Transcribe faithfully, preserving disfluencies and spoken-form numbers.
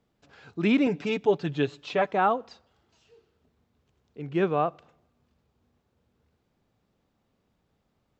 leading people to just check out and give up.